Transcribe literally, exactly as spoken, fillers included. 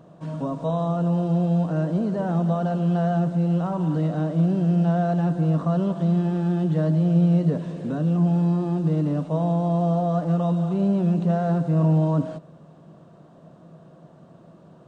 وقالوا أإذا ضللنا في الأرض أإنا لفي خلق جديد بل هم بلقاء ربهم كافرون